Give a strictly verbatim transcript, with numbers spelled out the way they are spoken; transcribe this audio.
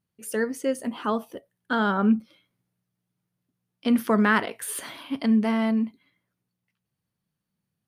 services and health um, informatics. And then